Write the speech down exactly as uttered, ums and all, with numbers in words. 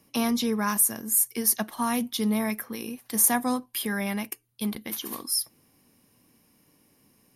"Angirasas" is applied generically to several Puranic individuals.